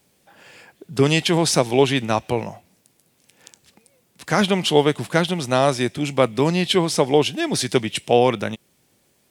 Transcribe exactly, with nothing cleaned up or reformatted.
do niečoho sa vložiť naplno. V každom človeku, v každom z nás je túžba do niečoho sa vložiť. Nemusí to byť šport, ani